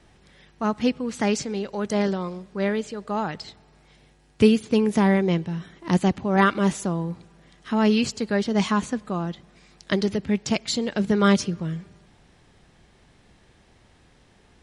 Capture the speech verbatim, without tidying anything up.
While people say to me all day long, "Where is your God?" These things I remember as I pour out my soul, how I used to go to the house of God under the protection of the Mighty One.